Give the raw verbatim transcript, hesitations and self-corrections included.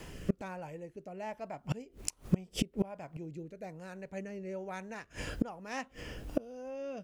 ตาไหลเลยคือตอนแรกก็แบบเฮ้ยไม่คิดว่าแบบอยู่ๆจะแต่งงานในภายในเร็ววันน่ะนึกออกไหมเออ